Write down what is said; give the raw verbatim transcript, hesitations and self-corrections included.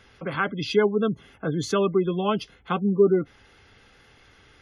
I'll be happy to share with them as we celebrate the launch, help them go to